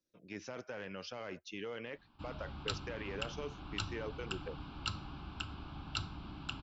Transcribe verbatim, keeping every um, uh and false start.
gizartearen osagai txiroenek batak besteari erasoz bizirauten dute.